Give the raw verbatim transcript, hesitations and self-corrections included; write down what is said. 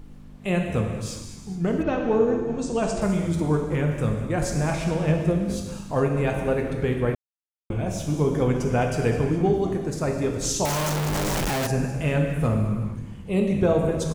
Anthems. Remember that word? When was the last time you used the word anthem? Yes, national anthems are in the athletic debate right now in the U S. We won't go into that today, but we will look at this idea of a song as an anthem. Andy Bell, Vince